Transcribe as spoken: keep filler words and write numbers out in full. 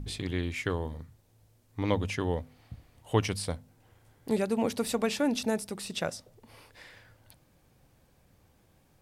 или еще много чего хочется? Ну, я думаю, что все большое начинается только сейчас.